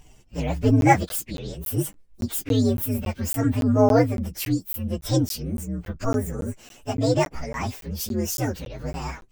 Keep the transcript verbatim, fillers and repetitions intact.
There have been love experiences, experiences that were something more than the treats and attentions and proposals that made up her life when she was sheltered over there.